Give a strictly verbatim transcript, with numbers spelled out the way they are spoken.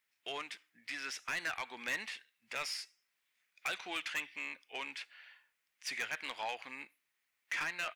Und dieses eine Argument, dass Alkohol trinken und Zigaretten rauchen keine